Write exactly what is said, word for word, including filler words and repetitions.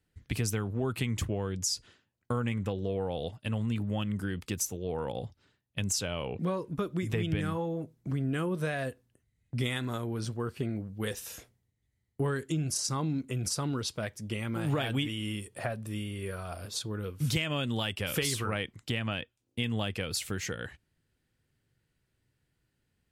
because they're working towards earning the laurel, and only one group gets the laurel. And so, well, but we, we been, know we know that Gamma was working with, or in some in some respect, Gamma right, had we, the had the uh, sort of Gamma and Lycos, favor. right? Gamma in Lycos for sure.